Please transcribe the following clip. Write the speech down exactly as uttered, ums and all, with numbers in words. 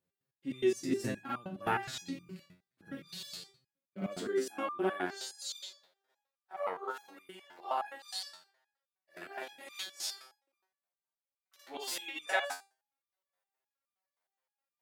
He is, is an outlasting grace. God's grace outlasts our earthly lives and imaginations. We'll see these